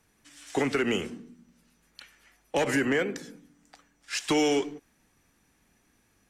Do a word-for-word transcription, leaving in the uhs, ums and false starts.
contra mim. Obviamente, estou